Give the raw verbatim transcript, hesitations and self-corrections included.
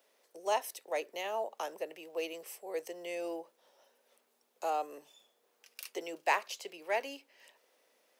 left right now. I'm going to be waiting for the new, um, the new batch to be ready.